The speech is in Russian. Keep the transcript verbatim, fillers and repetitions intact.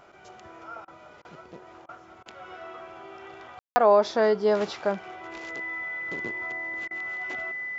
Хорошая девочка.